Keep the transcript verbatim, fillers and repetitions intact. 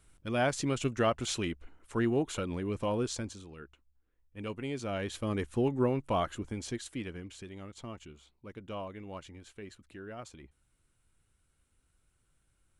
At last he must have dropped asleep, for he woke suddenly with all his senses alert, and opening his eyes found a full-grown fox within six feet of him sitting on its haunches, like a dog and watching his face with curiosity.